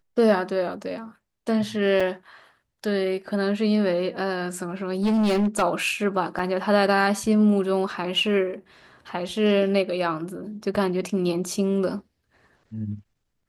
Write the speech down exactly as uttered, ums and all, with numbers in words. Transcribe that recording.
对呀，对呀，对呀，但是，对，可能是因为呃，怎么说，英年早逝吧，感觉他在大家心目中还是还是那个样子，就感觉挺年轻的。嗯。